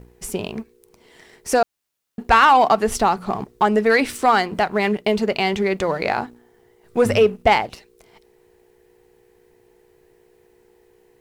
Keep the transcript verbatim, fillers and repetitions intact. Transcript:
seeing. So the bow of the Stockholm, on the very front that ran into the Andrea Doria, was a bed.